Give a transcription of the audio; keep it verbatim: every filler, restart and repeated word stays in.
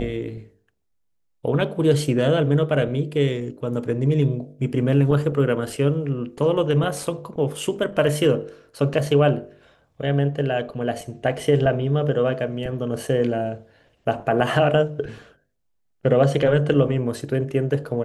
eh, o una curiosidad, al menos para mí, que cuando aprendí mi, ling- mi primer lenguaje de programación, todos los demás son como súper parecidos, son casi iguales. Obviamente la, como la sintaxis es la misma, pero va cambiando, no sé, la- las palabras, pero básicamente es lo mismo. Si tú entiendes como